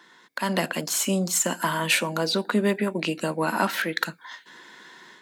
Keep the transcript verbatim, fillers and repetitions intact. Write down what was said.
kandi akagitsingisa aha nshonga z'okwiba eby'obugiiga bwa Africa